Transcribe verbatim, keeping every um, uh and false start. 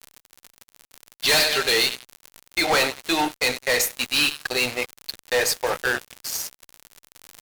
Yesterday, he went to an S T D clinic to test for herpes.